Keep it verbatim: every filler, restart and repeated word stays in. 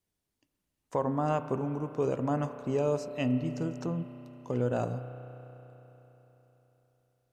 Formada por un grupo de hermanos criados en Littleton, Colorado.